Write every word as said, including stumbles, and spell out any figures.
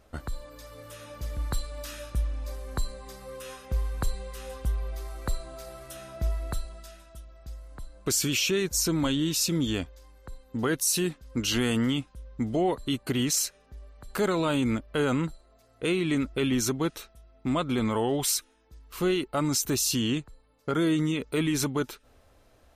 Посвящается моей семье. Бетси, Дженни, Бо и Крис, Кэролайн Энн, Эйлин Элизабет, Мадлен Роуз, Фэй Анастасии, Рейни Элизабет,